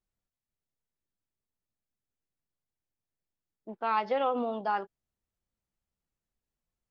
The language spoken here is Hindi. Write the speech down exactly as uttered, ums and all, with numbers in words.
गाजर और मूंग दाल।